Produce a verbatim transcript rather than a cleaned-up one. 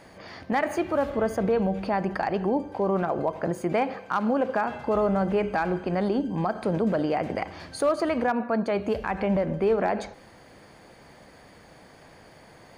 ನರಸೀಪುರ ಪುರಸಭೆ ಮುಖ್ಯಾಧಿಕಾರಿಗೂ ಕೊರೋನಾ ಒಕ್ಕಲಿಸಿದೆ. ಆ ಮೂಲಕ ಕೊರೋನಾಗೆ ತಾಲೂಕಿನಲ್ಲಿ ಮತ್ತೊಂದು ಬಲಿಯಾಗಿದೆ. ಸೋಸಲೆ ಗ್ರಾಮ ಪಂಚಾಯಿತಿ ಅಟೆಂಡರ್ ದೇವರಾಜ್